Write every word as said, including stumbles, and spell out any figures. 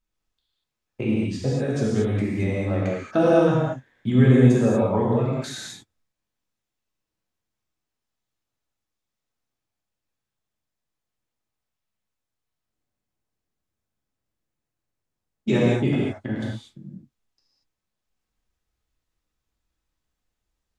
Hey, that- that's a really good game. Like, uh, you really into the Roblox? Yeah, yeah.